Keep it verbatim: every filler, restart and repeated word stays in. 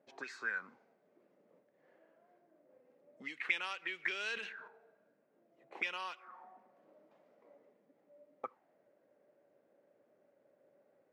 to sin. You cannot do good. You cannot